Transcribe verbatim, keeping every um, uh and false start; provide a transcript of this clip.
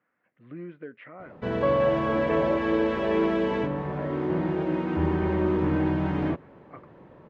lose their child.